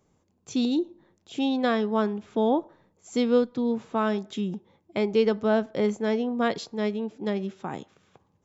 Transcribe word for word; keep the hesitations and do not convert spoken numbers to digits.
T Three nine one four zero two five G and date of birth is nineteen March nineteen ninety five